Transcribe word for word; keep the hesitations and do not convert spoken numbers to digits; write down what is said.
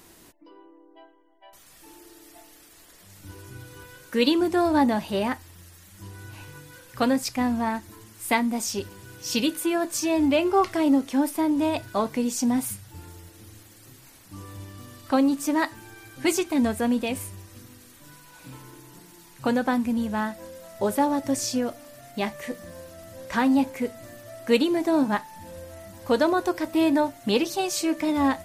グリム童話の部屋。この時間は三田市私立幼稚園連合会の協賛でお送りします。こんにちは、藤田のぞみです。この番組は小沢敏夫役、漢訳、グリム童話、子どもと家庭のメルヘン集から